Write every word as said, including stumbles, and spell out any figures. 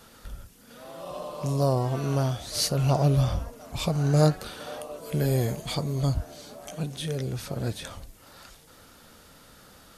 اللهم صل على محمد وآل محمد عجل فرجه.